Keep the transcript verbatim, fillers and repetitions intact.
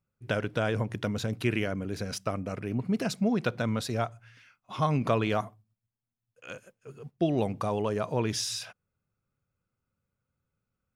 täydytään johonkin tämmöiseen kirjaimelliseen standardiin, mutta mitäs muita tämmöisiä hankalia pullonkauloja olisi